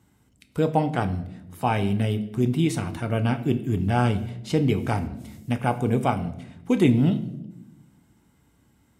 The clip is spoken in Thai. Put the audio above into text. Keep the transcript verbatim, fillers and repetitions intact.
เพื่อป้องกันไฟในพื้นที่สาธารณะอื่นๆได้เช่นเดียวกันนะครับคุณผู้ฟังพูดถึง